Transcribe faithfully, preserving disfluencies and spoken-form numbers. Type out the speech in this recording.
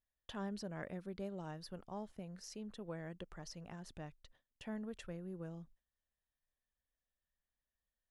times in our everyday lives when all things seem to wear a depressing aspect, turn which way we will.